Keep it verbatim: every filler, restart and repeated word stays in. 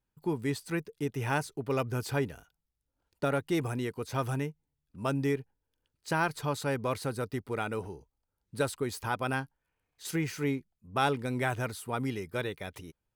को विस्तृत इतिहास उपलब्ध छैन, तर के भनिएको छ भने मन्दिर चार छ सय वर्ष जति पुरानो हो, जसको स्थापना श्री श्री बालगङ्गाधर स्वामीले गरेका थिए।